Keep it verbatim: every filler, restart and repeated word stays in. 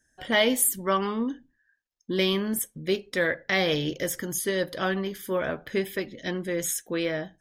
place wrong lens vector A is conserved only for a perfect inverse square.